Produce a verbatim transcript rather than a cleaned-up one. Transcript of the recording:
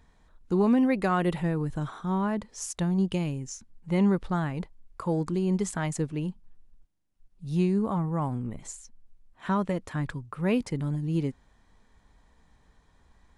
The woman regarded her with a hard, stony gaze, then replied, coldly and decisively, "You are wrong, miss." How that title grated on Alida.